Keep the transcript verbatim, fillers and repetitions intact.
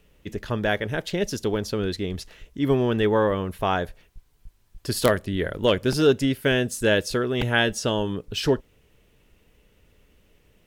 to come back and have chances to win some of those games, even when they were oh and five to start the year. Look, this is a defense that certainly had some short